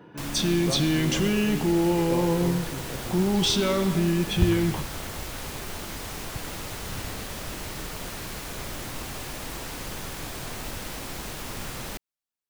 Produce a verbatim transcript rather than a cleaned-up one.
轻轻吹过故乡的天空。